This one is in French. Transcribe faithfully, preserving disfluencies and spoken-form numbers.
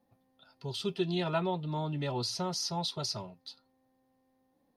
Pour soutenir l'amendement numéro cinq cent soixante.